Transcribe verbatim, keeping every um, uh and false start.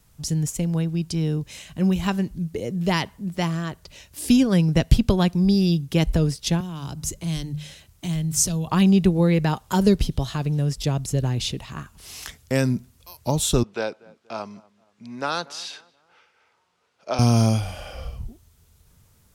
in the same way we do, and we haven't that that feeling that people like me get those jobs, and and so I need to worry about other people having those jobs that I should have. And also that um, not uh,